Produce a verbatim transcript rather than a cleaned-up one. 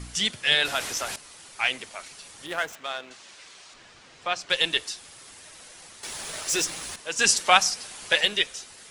Deep L hat gesagt, eingepackt. Wie heißt man? Fast beendet. Es ist, es ist fast beendet.